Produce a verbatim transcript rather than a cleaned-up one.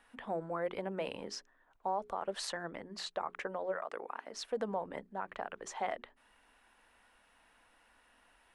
homeward in a maze, all thought of sermons, doctrinal or otherwise, for the moment knocked out of his head.